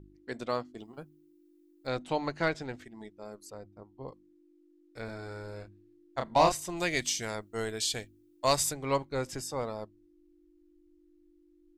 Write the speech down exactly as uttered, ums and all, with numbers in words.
Bir dram filmi. Ee, Tom McCarthy'nin filmiydi abi zaten bu. Ee, ya Boston'da geçiyor abi böyle şey. Boston Globe gazetesi var abi.